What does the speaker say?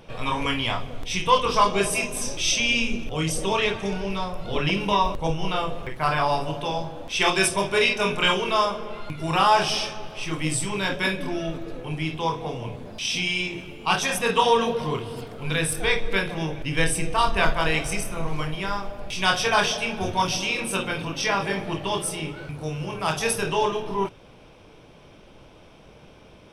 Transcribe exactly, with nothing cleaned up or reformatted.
în România. Și totuși au găsit și o istorie comună, o limbă comună pe care au avut-o și au descoperit împreună un curaj și o viziune pentru un viitor comun. Și aceste două lucruri, un respect pentru diversitatea care există în România și în același timp o conștiință pentru ce avem cu toții în comun, aceste două lucruri